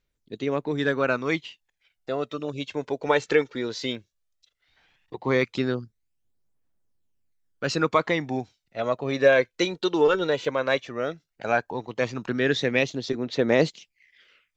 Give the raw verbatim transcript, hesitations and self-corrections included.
Eu tenho uma corrida agora à noite, então eu tô num ritmo um pouco mais tranquilo, sim. Vou correr aqui no. Vai ser no Pacaembu. É uma corrida que tem todo ano, né? Chama Night Run. Ela acontece no primeiro semestre, no segundo semestre.